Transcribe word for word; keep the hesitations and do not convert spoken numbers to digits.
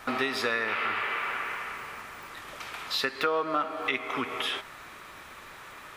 Un désert. Cet homme écoute.